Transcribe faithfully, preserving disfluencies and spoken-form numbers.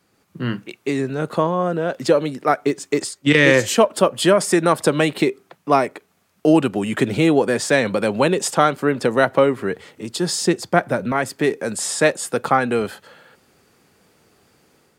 mm. in the corner. Do you know what I mean? Like it's it's yeah. it's chopped up just enough to make it like audible. You can hear what they're saying, but then when it's time for him to rap over it, it just sits back that nice bit and sets the kind of